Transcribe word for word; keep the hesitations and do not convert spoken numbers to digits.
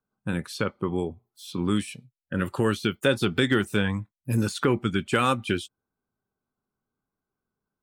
an acceptable solution. And of course, if that's a bigger thing and the scope of the job just